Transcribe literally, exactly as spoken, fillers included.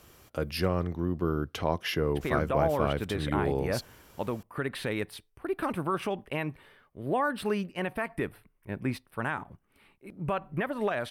a John Gruber talk show, five by five to this idea, although critics say it's pretty controversial and largely ineffective, at least for now. But nevertheless,